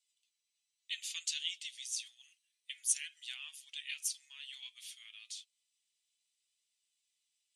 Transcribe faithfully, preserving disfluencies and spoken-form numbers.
Infanteriedivision, im selben Jahr wurde er zum Major befördert.